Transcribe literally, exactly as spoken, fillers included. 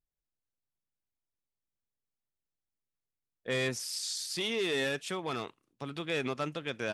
Eh, sí, de hecho, bueno, ponle tú que no tanto que te da